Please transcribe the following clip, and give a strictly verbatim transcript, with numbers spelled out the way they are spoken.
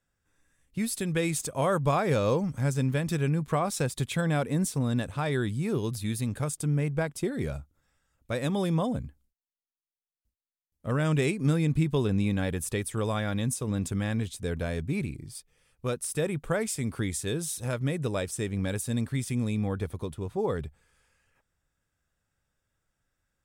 Houston-based R-Bio has invented a new process to churn out insulin at higher yields using custom-made bacteria. By Emily Mullen. Around eight million people in the United States rely on insulin to manage their diabetes, but steady price increases have made the life-saving medicine increasingly more difficult to afford.